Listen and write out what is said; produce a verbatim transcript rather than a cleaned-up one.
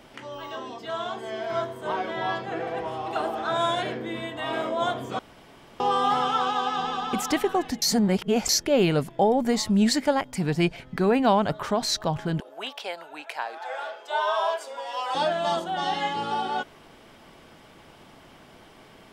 I know just what's the matter, 'cause I've been there once. It's difficult to discern the scale of all this musical activity going on across Scotland week in, week out.